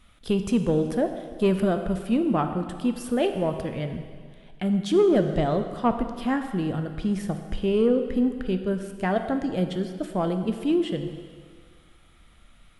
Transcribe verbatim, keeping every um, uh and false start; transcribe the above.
Katie Boulter gave her a perfume bottle to keep slate water in, and Julia Bell copied carefully on a piece of pale pink paper scalloped on the edges the following effusion.